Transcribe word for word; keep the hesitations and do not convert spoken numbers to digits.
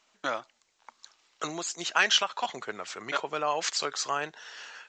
Ja. Und musst nicht einen Schlag kochen können dafür. Mikrowelle ja. auf, Zeugs rein,